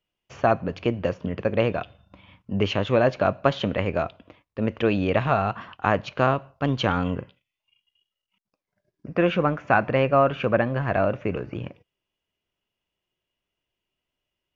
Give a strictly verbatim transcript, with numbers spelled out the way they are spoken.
सात बज के दस मिनट तक रहेगा। दिशाशूल आज का पश्चिम रहेगा। तो मित्रों ये रहा आज का पंचांग। मित्रों शुभ अंक सात रहेगा और शुभ रंग हरा और फिरोजी है।